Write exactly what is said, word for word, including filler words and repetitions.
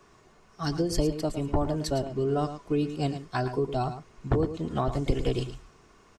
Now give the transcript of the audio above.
Other sites of importance were Bullock Creek and Algota, both in Northern Territory.